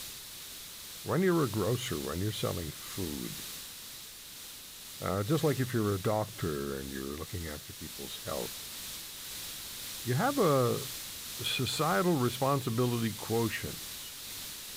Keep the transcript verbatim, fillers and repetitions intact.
When you're a grocer, when you're selling food, uh, just like if you're a doctor and you're looking after people's health, you have a societal responsibility quotient